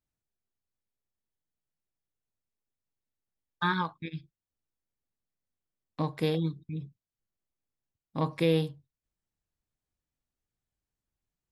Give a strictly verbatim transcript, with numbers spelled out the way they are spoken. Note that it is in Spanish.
Ah, ok, ok, ok, ok.